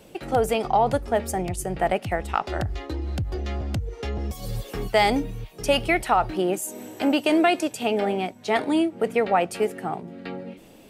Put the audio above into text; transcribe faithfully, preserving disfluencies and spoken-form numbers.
closing all the clips on your synthetic hair topper. Then, take your top piece and begin by detangling it gently with your wide tooth comb.